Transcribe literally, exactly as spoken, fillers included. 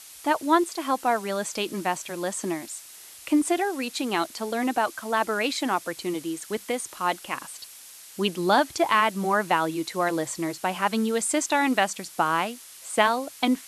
that wants to help our real estate investor listeners, consider reaching out to learn about collaboration opportunities with this podcast. We'd love to add more value to our listeners by having you assist our investors buy, sell, and